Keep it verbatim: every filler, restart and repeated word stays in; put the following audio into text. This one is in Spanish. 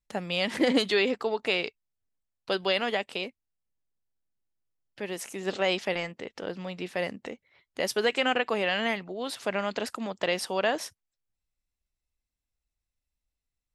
También yo dije como que, pues bueno, ya que, pero es que es re diferente, todo es muy diferente. Después de que nos recogieron en el bus, fueron otras como tres horas